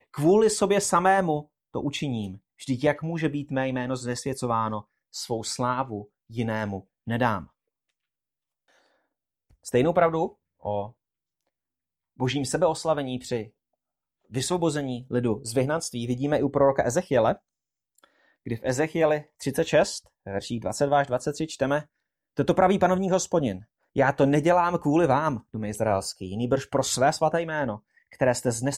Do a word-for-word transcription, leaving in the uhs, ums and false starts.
Kvůli sobě samému to učiním. Vždyť jak může být mé jméno znesvěcováno, svou slávu jinému nedám. Stejnou pravdu o božím sebeoslavení při vysvobození lidu z vyhnanství vidíme i u proroka Ezechiele, kdy v Ezechieli třicet šest, verších dvacet dva až dvacet tři čteme: Toto praví Panovní Hospodin. Já to nedělám kvůli vám, domy izraelský, nýbrž pro své svaté jméno, které jste